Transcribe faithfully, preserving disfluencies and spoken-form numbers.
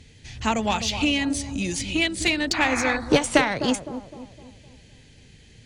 How to wash hands, use hand sanitizer. Yes, sir.